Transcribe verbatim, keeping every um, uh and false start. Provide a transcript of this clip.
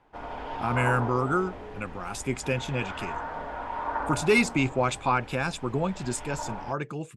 I'm Aaron Berger, a Nebraska Extension educator. For today's Beef Watch podcast, we're going to discuss an article from